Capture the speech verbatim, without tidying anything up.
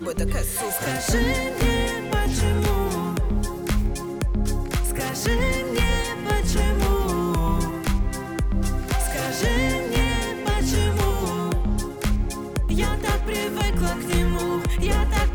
Скажи мне почему, скажи мне почему, скажи мне почему. Я так привыкла к нему, я так